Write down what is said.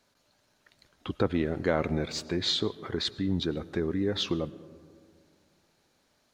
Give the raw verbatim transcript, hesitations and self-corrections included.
Tuttavia Gardner stesso respinge la teoria sulla